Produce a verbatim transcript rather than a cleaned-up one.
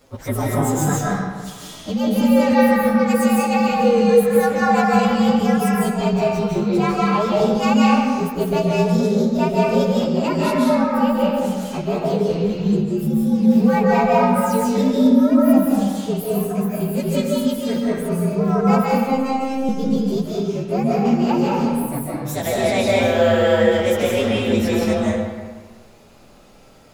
Ça va